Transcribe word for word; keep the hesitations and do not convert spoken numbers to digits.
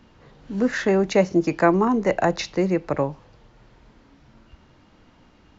бывшие участники команды а четыре про